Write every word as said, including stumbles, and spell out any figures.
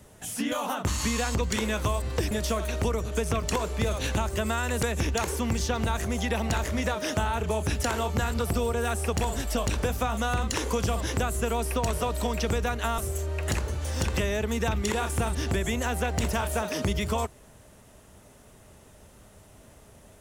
سیاهم بیرنگ و بینقاب یه چاک برو بذار باد بیاد حق منه به رقصون میشم نخ میگیرم نخ میدم ارباب تناب ننداز دور دست و پام تا بفهمم کجام دست راست و آزاد کن که بدن ام غیر میدم میرقصم ببین ازت میترسم میگی کار